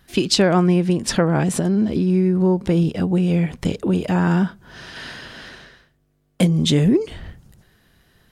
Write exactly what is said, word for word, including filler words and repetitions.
future on the events horizon, you will be aware that we are in June.